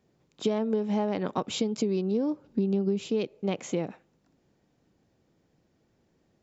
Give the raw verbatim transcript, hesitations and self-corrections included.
GEM will have an option to renew renegotiate next year.